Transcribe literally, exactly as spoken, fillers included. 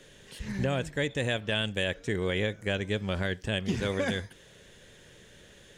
No, it's great to have Don back, too. I got to give him a hard time. He's over there